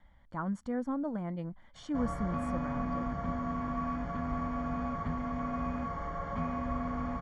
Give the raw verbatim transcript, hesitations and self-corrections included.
Downstairs on the landing, she was soon surrounded.